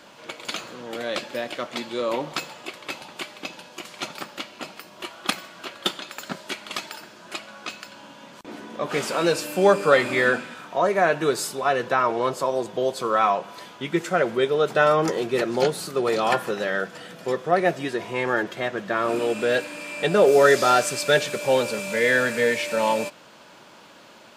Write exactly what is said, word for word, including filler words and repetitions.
Alright, back up you go. Okay, so on this fork right here, all you gotta do is slide it down once all those bolts are out. You could try to wiggle it down and get it most of the way off of there, but we're probably going to have to use a hammer and tap it down a little bit. And don't worry about it, suspension components are very, very strong.